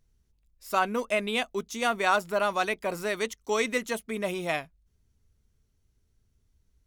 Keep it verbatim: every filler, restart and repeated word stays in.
ਸਾਨੂੰ ਇੰਨੀਆਂ ਉੱਚੀਆਂ ਵਿਆਜ ਦਰਾਂ ਵਾਲੇ ਕਰਜ਼ੇ ਵਿੱਚ ਕੋਈ ਦਿਲਚਸਪੀ ਨਹੀਂ ਹੈ!